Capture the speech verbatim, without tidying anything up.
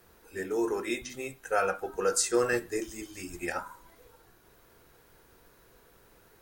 Le loro origini tra la popolazione dell'Illiria.